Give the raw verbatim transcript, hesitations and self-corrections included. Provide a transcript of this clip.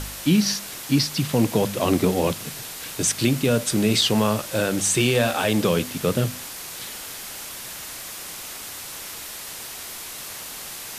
ist, ist sie von Gott angeordnet. Das klingt ja zunächst schon mal ähm, sehr eindeutig, oder?